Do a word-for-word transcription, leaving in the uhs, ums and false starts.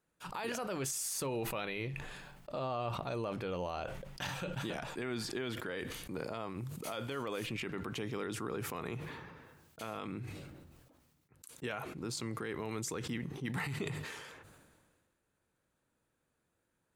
I just yeah. thought that was so funny. Uh, I loved it a lot. yeah, it was it was great. Um, uh, their relationship in particular is really funny. Um, yeah, there's some great moments. Like he he.